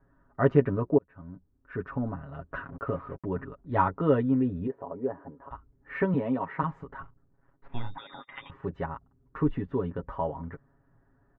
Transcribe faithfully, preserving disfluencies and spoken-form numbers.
而且整个过程是充满了坎坷和波折。雅各因为以扫怨恨他，声言要杀死他，所以为了他的父家出去做一个逃亡者。